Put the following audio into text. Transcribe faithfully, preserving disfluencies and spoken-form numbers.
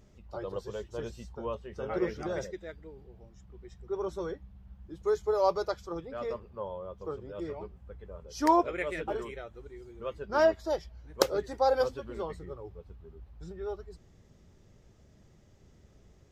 Tam bude na desítku asi. Běžky jak jdou oholšku, běžky. Kde Brosovi? Když půjdeš po Labe, tak čtvrt hodinky? Já tam, no, já tam jsem, já jsem to taky dá. Šup! Dobrý, jak je dobrý rád, dobrý, dobrý. Ne, jak chceš. Tím pádem já jsem to pízal na sekanou. Já jsem dělal taky...